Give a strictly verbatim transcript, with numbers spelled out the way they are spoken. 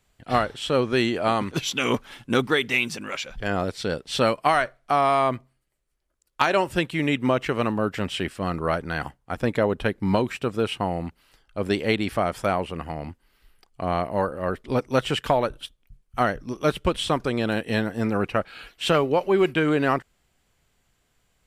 All right, so the um, there's no no Great Danes in Russia. Yeah, that's it. So, all right, um, I don't think you need much of an emergency fund right now. I think I would take most of this home, of the eighty-five thousand home, uh, or or let, let's just call it. All right, let's put something in a, in in the retire. So, what we would do in